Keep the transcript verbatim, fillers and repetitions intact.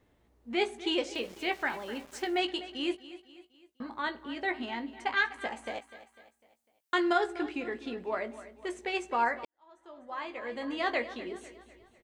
This key is shaped differently to make it easy on either hand to access it. On most computer keyboards, the spacebar is also wider than the other keys.